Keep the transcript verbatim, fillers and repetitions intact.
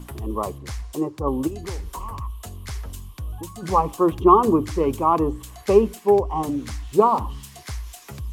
and righteous. And it's a legal act. This is why First John would say God is faithful and just